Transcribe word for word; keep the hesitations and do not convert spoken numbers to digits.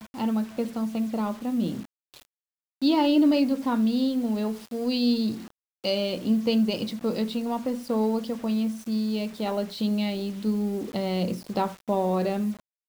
era uma questão central para mim. E aí, no meio do caminho, eu fui é, entender... Tipo, eu tinha uma pessoa que eu conhecia, que ela tinha ido é, estudar fora.